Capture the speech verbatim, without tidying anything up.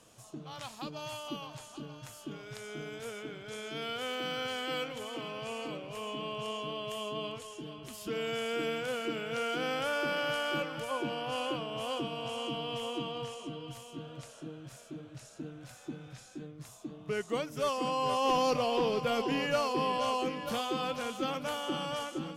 مرحبا بگذار آدمیان تن زنن